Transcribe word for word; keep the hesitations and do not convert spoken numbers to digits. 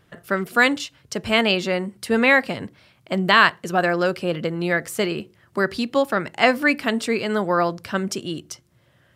from French to Pan-Asian to American. And that is why they're located in New York City, where people from every country in the world come to eat.